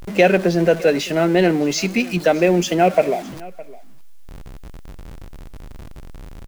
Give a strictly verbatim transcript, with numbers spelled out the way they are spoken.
que ha representat tradicionalment el municipi i també un senyal parlant.